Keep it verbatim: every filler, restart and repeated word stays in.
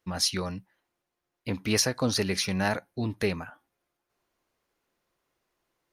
animación empieza con seleccionar un tema.